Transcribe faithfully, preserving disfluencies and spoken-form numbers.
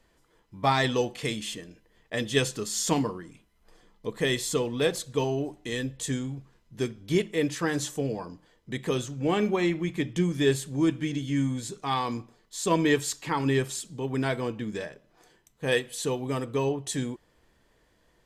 by location and just a summary. Okay, so let's go into the get and transform, because one way we could do this would be to use um, some ifs, count ifs, but we're not going to do that. Okay, so we're going to go to